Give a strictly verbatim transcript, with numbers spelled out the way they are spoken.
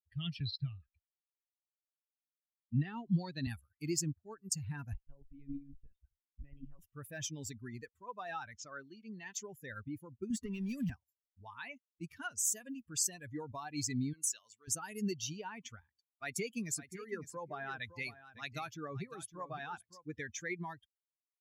Conscious Talk. Now more than ever, it is important to have a healthy immune system. Many health professionals agree that probiotics are a leading natural therapy for boosting immune health. Why? Because seventy percent of your body's immune cells reside in the G I tract. By taking a superior, By taking a superior probiotic, probiotic daily, like Doctor Ohhira's like probiotics, probiotics, with their trademarked